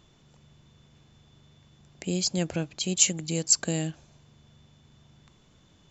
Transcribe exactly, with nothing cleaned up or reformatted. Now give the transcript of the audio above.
песня про птичек детская